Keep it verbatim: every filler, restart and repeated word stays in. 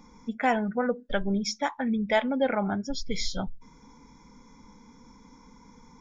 indicare un ruolo protagonista all'interno del romanzo stesso.